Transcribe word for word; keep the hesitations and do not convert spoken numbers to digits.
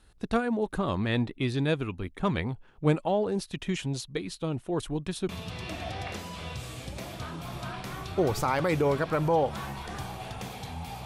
The time will come, and is inevitably coming, when all institutions based on force will disappear. โอ้ซ้ายไม่โดนครับแรมโบ้